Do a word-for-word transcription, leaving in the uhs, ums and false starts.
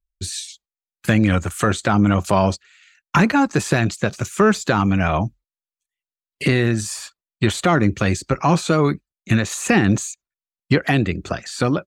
thing, you know, the first domino falls. I got the sense that the first domino is your starting place, but also, in a sense, your ending place. So let,